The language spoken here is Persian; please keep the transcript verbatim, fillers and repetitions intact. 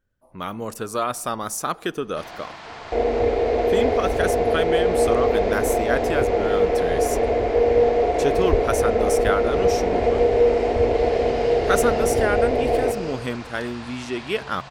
من مرتضی هستم از سبک تو دات کام. تو این پادکست می‌خوایم بریم سراغ نصیحتی از برایان تریسی. چطور پس‌انداز کردن رو شروع کنیم؟ پس‌انداز کردن یکی از مهمترین ویژگی اپ